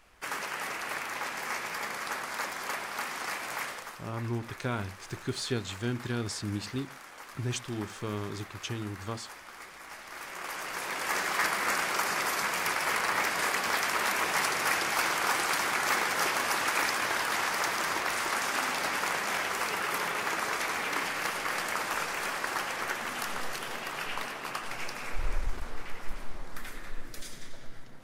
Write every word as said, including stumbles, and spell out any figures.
А, но така е. В такъв свят живеем, трябва да се мисли. Нещо в а, заключение от вас.